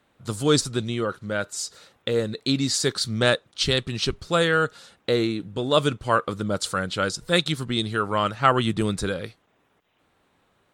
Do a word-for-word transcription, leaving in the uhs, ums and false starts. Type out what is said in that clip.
the voice of the New York Mets, an eighty-six Met championship player, a beloved part of the Mets franchise. Thank you for being here, Ron. How are you doing today?